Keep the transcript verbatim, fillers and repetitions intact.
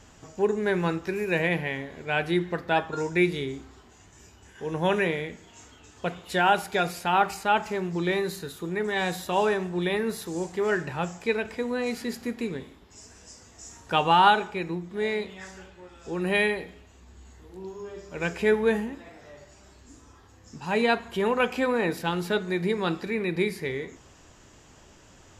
पूर्व में मंत्री रहे हैं राजीव प्रताप रूडी जी, उन्होंने पचास क्या साठ साठ एम्बुलेंस, सुनने में आया सौ एम्बुलेंस वो केवल ढक के रखे हुए हैं। इस स्थिति में कबाड़ के रूप में उन्हें रखे हुए हैं। भाई आप क्यों रखे हुए हैं? सांसद निधि, मंत्री निधि से